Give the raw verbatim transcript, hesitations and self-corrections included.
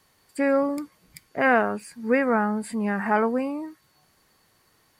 Still airs reruns near Halloween.